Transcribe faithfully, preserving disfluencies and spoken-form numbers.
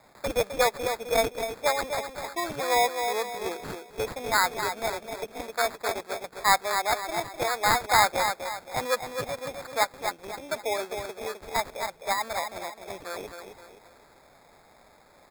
Ethiopia today is showing a two-year-old abuse. Jason Nadia admitted to being frustrated with his toddler left in his care last August and repeatedly struck him, leaving the boy with severe chest and abdominal injuries.